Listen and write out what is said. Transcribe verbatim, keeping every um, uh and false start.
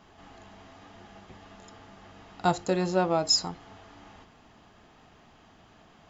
авторизоваться